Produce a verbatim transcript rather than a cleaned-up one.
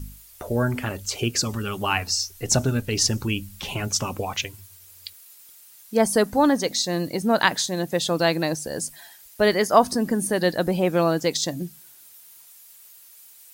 porn kind of takes over their lives. It's something that they simply can't stop watching. Yes, yeah, so porn addiction is not actually an official diagnosis, but it is often considered a behavioral addiction.